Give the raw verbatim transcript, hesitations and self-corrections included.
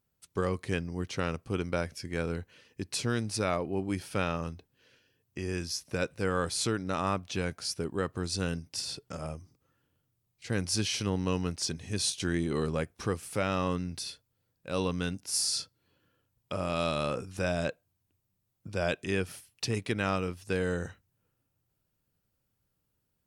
broken. We're trying to put him back together. It turns out what we found is that there are certain objects that represent um, transitional moments in history, or like profound elements uh, that that if taken out of their